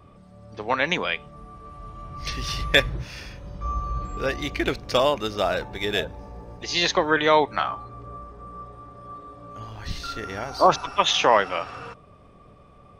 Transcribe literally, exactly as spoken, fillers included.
The one anyway. Yeah. Like, you could have told us that at the beginning. Has he just got really old now? Oh shit, he has. Oh, it's the bus driver.